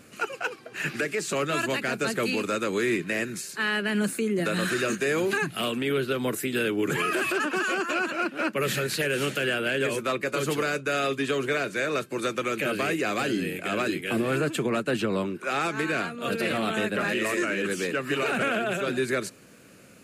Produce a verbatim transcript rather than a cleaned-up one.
De què són els bocates que heu portat avui, nens? Ah, de nocilla. De nocilla el teu? El meu és de morcilla de Burgos. Però sencera, no tallada, eh? És del que t'ha sobrat del dijous gras, eh? L'has posat en un entrepà i avall, avall. El meu és de xocolata Jolong. Ah, mira. Ah, molt bé. La pedra. Pilota, ets. Ja pilota.